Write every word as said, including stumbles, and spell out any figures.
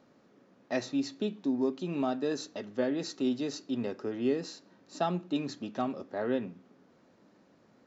as we speak to working mothers at various stages in their careers some things become apparent